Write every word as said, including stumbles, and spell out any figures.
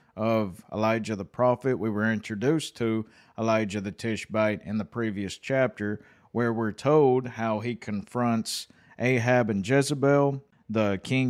of Elijah the prophet. We were introduced to Elijah the Tishbite in the previous chapter, where we're told how he confronts Ahab and Jezebel, the king